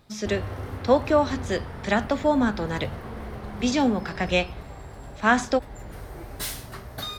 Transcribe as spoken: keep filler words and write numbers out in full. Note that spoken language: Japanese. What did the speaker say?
する東京発プラットフォーマーとなるビジョンを掲げ、ファースト